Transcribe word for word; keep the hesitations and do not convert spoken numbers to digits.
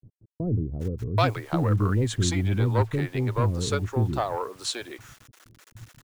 Finally, however, Finally, however, he succeeded in locating above the central tower of the city.